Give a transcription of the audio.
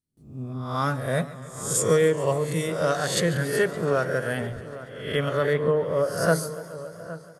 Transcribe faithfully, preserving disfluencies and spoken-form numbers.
हाँ है, उसको ये बहुत ही अच्छे ढंग से पूरा कर रहे हैं। ये मतलब एक